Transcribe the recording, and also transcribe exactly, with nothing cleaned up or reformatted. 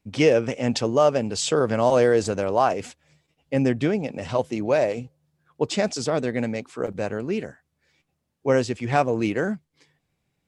give and to love and to serve in all areas of their life, and they're doing it in a healthy way, well, chances are they're going to make for a better leader. Whereas if you have a leader